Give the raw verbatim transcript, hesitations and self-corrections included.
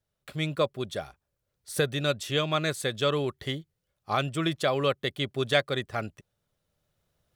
ଲକ୍ଷ୍ମୀଙ୍କ ପୂଜା, ସେଦିନ ଝିଅମାନେ ଶେଯରୁ ଉଠି, ଆଞ୍ଜୁଳି ଚାଉଳ ଟେକି ପୂଜା କରିଥାନ୍ତି ।